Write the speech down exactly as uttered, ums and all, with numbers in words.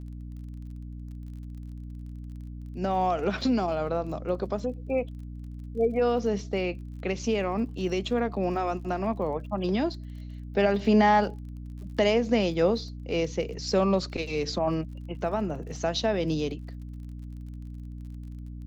No, no, la verdad no. Lo que pasa es que ellos este, crecieron y de hecho era como una banda, no me acuerdo, ocho niños, pero al final tres de ellos eh, se- son los que son esta banda, Sasha, Ben y Eric.